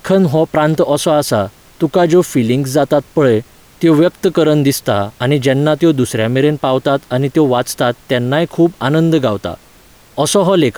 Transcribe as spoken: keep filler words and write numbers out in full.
दख्खन हो प्रांत असो आसा, तुका ज्यो फिलिंग्स जातात पळय, त्यो व्यक्त करन दिसता आनी जेन्ना त्यो दुसऱ्यामेरेन पावतात आनी त्यो वाचतात तेन्नाय खूब आनंद गावता. असो हो लेखक